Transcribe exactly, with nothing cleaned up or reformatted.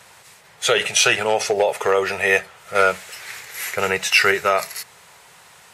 So you can see an awful lot of corrosion here. Um, going to need to treat that.